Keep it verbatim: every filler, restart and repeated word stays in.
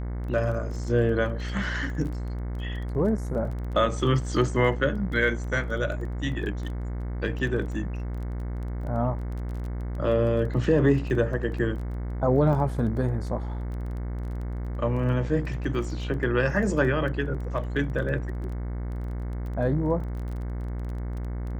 لا لا ازاي لا مش سويسرا. اه سويسرا، بس ما فعلا استنى، لا هتيجي اكيد، اكيد هتيجي. اه آه كان فيها به كده حاجة كده. اولها حرف الب صح. أما أنا فاكر كده بس مش فاكر بقى، حاجة صغيرة كده حرفين تلاتة كده. ايوه